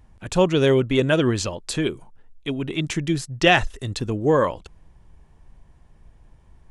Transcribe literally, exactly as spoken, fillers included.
I told her there would be another result, too. It would introduce death into the world.